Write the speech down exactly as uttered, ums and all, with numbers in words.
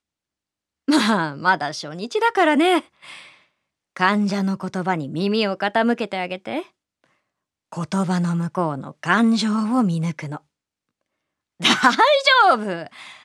まあ、まだ初日だからね。患者の言葉に耳を傾けてあげて。言葉の向こうの感情を見抜くの。大丈夫。